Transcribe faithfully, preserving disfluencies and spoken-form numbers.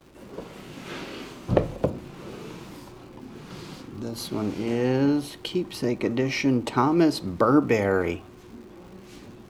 This one is Keepsake Edition Thomas Burberry.